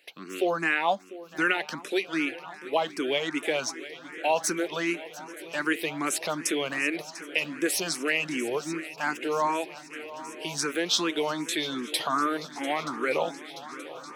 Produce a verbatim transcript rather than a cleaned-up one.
mm-hmm. for now. They're not completely wiped away because ultimately everything must come to an end. And this is Randy Orton, after all. He's eventually going to turn on Riddle.